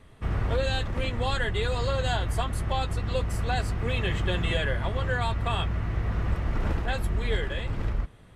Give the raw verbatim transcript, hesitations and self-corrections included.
Look at that green water deal. Look at that. Some spots it looks less greenish than the other. I wonder how come. That's weird, eh?